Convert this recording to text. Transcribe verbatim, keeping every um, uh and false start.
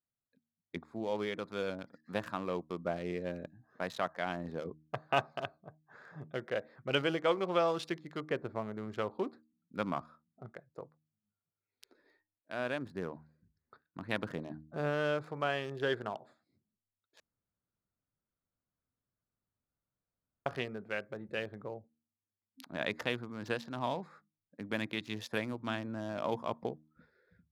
Ik voel alweer dat we weg gaan lopen bij, uh, bij Saka en zo. Oké, maar dan wil ik ook nog wel een stukje krokettenvangen doen zo, goed? Dat mag. Oké, top. Uh, Ramsdale, mag jij beginnen? Uh, voor mij een zeven komma vijf. In het werd bij die tegengoal. Ja, ik geef hem een zes komma vijf. Ik ben een keertje streng op mijn uh, oogappel.